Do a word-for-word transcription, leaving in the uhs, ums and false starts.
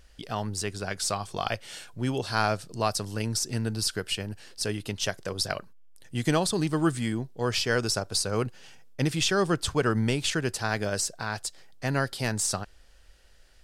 Elm Zigzag Soft Lie. We will have lots of links in the description so you can check those out. You can also leave a review or share this episode. And if you share over Twitter, make sure to tag us at Narcan Science.